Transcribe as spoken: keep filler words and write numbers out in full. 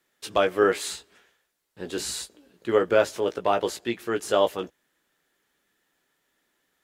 by verse and just do our best to let the Bible speak for itself. And